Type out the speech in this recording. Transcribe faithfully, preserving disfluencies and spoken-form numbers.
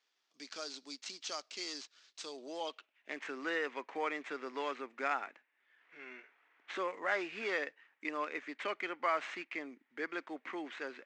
because we teach our kids to walk and to live according to the laws of God. Mm. So right here, you know, if you're talking about seeking biblical proofs, as